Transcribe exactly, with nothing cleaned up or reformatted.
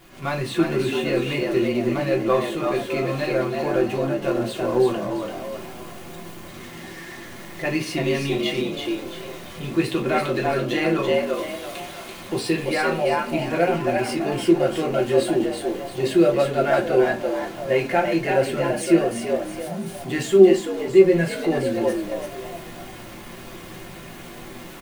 Ma nessuno riuscì a mettergli le mani addosso perché non era ancora giunta la sua ora. Carissimi amici, in questo brano del Vangelo osserviamo il dramma che si consuma attorno a Gesù. Gesù è abbandonato dai capi della sua nazione. Gesù deve nascondere.